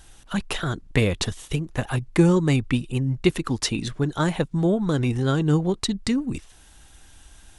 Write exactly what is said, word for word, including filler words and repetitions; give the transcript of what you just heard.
I can't bear to think that a girl may be in difficulties when I have more money than I know what to do with.